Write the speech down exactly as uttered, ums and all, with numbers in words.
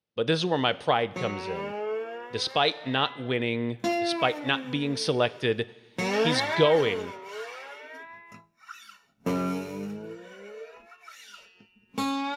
But this is where my pride comes in. Despite not winning, despite not being selected, he's going.